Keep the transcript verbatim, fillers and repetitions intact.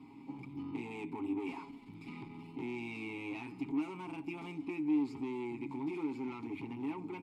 eh, Polibea. Eh, articulado narrativamente desde, de, como digo, desde la originalidad, un plan